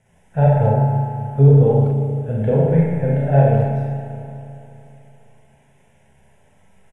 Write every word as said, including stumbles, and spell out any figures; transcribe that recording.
Apple, Google, Adobe and Avid.